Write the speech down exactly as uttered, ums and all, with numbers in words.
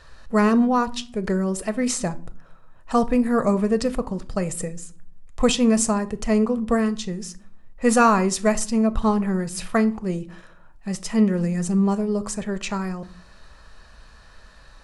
Ram watched the girl's every step, helping her over the difficult places, pushing aside the tangled branches, his eyes resting upon her as frankly, as tenderly as a mother looks at her child.